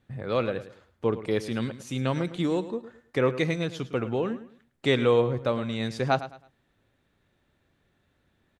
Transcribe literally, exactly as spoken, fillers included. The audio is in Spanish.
de dólares. Porque si no, me, si no me equivoco, creo que es en el Super Bowl que los estadounidenses hasta